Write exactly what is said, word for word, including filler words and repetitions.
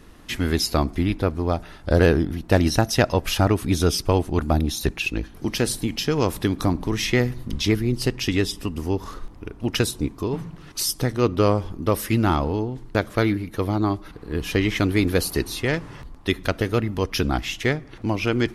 myśmy wystąpili, to była rewitalizacja obszarów i zespołów urbanistycznych. Uczestniczyło w tym konkursie dziewięćset trzydzieści dwóch uczestników. Z tego do, do finału zakwalifikowano sześćdziesiąt dwie inwestycje. Tych kategorii było trzynaście. Możemy